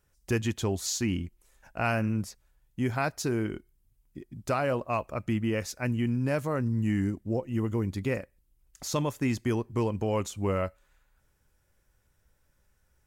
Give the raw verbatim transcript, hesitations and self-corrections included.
digital sea. And you had to dial up a B B S and you never knew what you were going to get. Some of these bulletin boards were